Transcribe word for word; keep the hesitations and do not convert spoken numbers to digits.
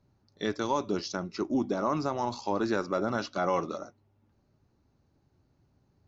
اعتقاد داشتم که او در آن زمان خارج از بدنش قرار دارد.